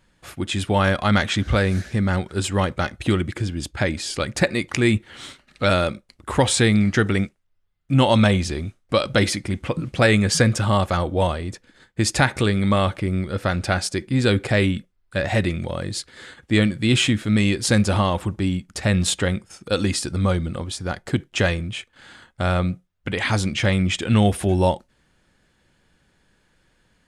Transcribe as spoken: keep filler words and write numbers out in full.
which is why I'm actually playing him out as right back purely because of his pace. Like technically, uh, crossing, dribbling, not amazing, but basically pl- playing a centre half out wide. His tackling and marking are fantastic. He's okay uh, heading wise. The only the issue for me at centre half would be ten strength, at least at the moment. Obviously that could change, um, but it hasn't changed an awful lot.